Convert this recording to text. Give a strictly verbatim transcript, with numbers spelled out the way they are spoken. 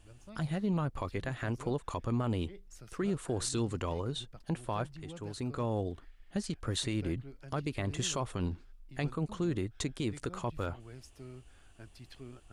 I had in my pocket a handful of copper money, three or four silver dollars, and five pistols in gold. As he proceeded, I began to soften, and concluded to give the copper.